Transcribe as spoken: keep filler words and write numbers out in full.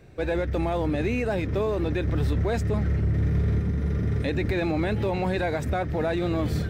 Después de haber tomado medidas y todo, nos dio el presupuesto. Es de que de momento vamos a ir a gastar por ahí unos